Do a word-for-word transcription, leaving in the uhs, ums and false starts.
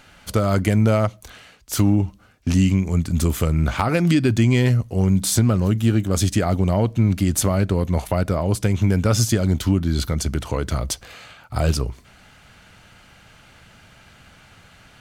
auf der Agenda zu liegen und insofern harren wir der Dinge und sind mal neugierig, was sich die Argonauten G zwei dort noch weiter ausdenken, denn das ist die Agentur, die das Ganze betreut hat. Also,